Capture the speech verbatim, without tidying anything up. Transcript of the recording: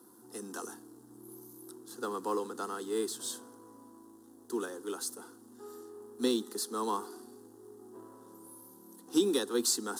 endale. Seda me palume täna, Jeesus, tule ja külasta meid, kes me oma hinged võiksime